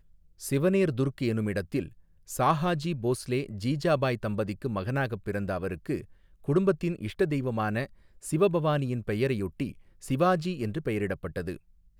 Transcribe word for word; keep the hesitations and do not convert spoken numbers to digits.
சிவனேர் துர்க் எனுமிடத்தில் சாஹாஜி போஸ்லே ஜீஜாபாய் தம்பதிக்கு மகனாகப் பிறந்த அவருக்கு குடும்பத்தின் இஷ்ட தெய்வமான சிவபவானியின் பெயரையொட்டி சிவாஜி என்று பெயரிடப்பட்டது.